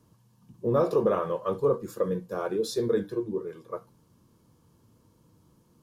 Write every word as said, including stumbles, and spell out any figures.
Un altro brano, ancora più frammentario, sembra introdurre il racconto